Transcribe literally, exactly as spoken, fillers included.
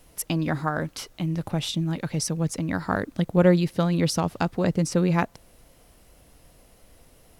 in your heart, and the question like, okay, so what's in your heart? Like, what are you filling yourself up with? And so we have